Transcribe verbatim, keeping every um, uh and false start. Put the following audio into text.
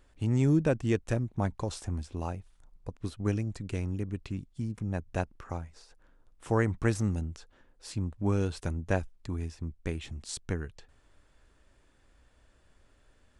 He knew that the attempt might cost him his life, but was willing to gain liberty even at that price, for imprisonment seemed worse than death to his impatient spirit.